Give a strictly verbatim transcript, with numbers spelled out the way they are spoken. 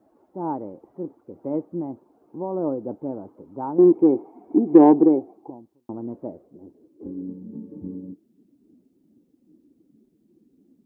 Stare srpske pesme, voleo je da peva sevdalinke i dobre komponovane pesme.